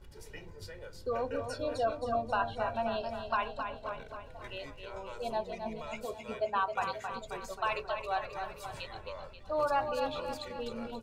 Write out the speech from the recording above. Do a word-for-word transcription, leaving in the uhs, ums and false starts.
তো হচ্ছে যখন বাসা মানে বাড়ি বাড়ি বাড়ি কেনা দিতে না পারে তো বাড়ি তো ওরা বেশ কিছুদিন